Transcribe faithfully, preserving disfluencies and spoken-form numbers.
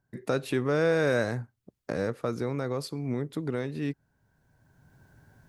expectativa é, é fazer um negócio muito grande